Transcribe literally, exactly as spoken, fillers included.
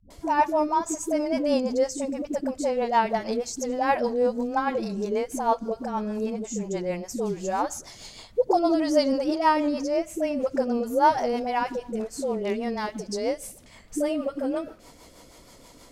Performans sistemine değineceğiz çünkü bir takım çevrelerden eleştiriler alıyor. Bunlarla ilgili Sağlık Bakanlığı'nın yeni düşüncelerini soracağız. Bu konular üzerinde ilerleyeceğiz. Sayın Bakanımıza merak ettiğimiz soruları yönelteceğiz. Sayın Bakanım,